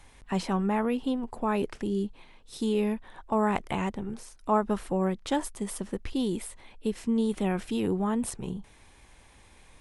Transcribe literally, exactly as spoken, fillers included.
I shall marry him quietly here or at Adams, or before a justice of the peace, if neither of you wants me.